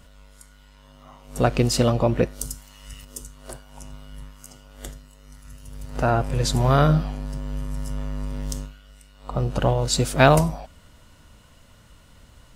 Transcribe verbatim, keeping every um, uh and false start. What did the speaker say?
plugin silang komplit. Kita pilih semua, Ctrl Shift L,